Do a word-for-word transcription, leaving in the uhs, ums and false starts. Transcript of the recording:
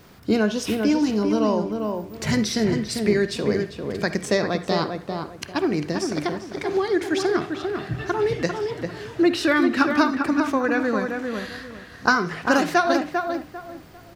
You know, just you know, feeling, just a, little, a little tension, tension spiritually, spiritually, if I could say it, like, that. like that. I don't need this. I, don't need I, got, this. I got wired for sound. I don't need this. I don't need this. Make sure I'm, Make sure com- I'm com- coming forward, forward everywhere. everywhere. Um, but um, I felt like... I felt like